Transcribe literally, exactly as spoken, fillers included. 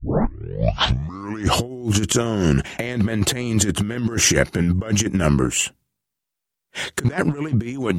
merely holds its own and maintains its membership and budget numbers. Could that really be what